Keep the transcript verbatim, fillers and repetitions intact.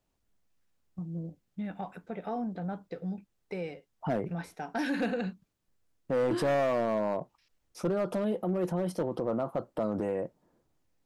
あのね、あ、やっぱり合うんだなって思ってはい。いました。えー、じゃあ、それはため、あんまり試したことがなかったので、